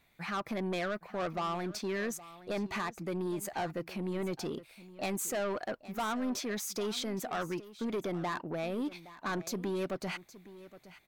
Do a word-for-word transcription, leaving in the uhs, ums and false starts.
How can AmeriCorps volunteers impact the needs of the community? And so uh, volunteer stations are recruited in that way um, to be able to